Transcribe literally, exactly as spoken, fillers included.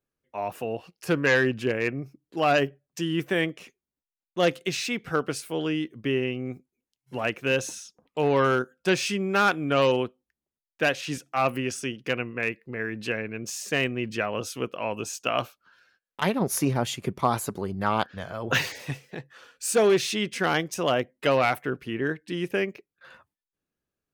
awful to Mary Jane? Like, do you think, like, is she purposefully being like this? Or does she not know that she's obviously going to make Mary Jane insanely jealous with all this stuff? I don't see how she could possibly not know. So is she trying to, like, go after Peter, do you think?